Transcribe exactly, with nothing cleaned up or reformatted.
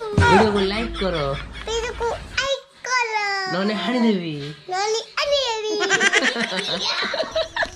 video को like करो video को लाइक करो नौने हानी देवी नौने हानी देवी